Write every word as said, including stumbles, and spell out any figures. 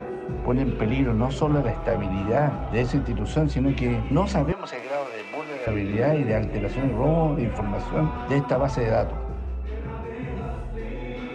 pone en peligro no solo la estabilidad de esa institución, sino que no sabemos el grado de vulnerabilidad y de alteración y robo de información de esta base de datos.